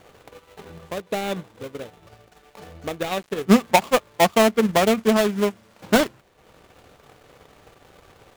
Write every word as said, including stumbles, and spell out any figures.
Chodź tam. Dobra. Mam dalszy. Wacha, wacha na ten barel, ty hajzlu. Hej!